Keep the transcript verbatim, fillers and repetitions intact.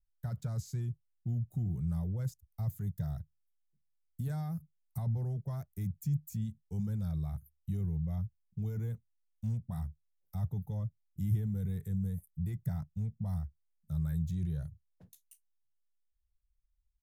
kachasị ukwuu na West Africa, ya abụrụkwa etiti omenala Yoruba nwere mkpa akụkọ ihe mere eme dịka mkpa na Nigeria.